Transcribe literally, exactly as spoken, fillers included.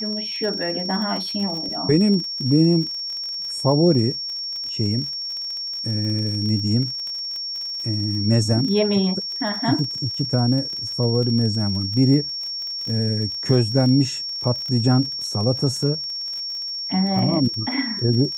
yumuşuyor böyle, daha şey oluyor. Benim benim favori şeyim e, ne diyeyim e, mezem. Yemeği. İki, iki tane favori mezem var. Biri e, közlenmiş patlıcan salatası. Evet. Tamam mı? Öbür,